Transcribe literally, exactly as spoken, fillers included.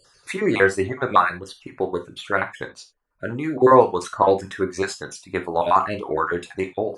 few years the human mind was peopled with abstractions. A new world was called into existence to give law and order to the old.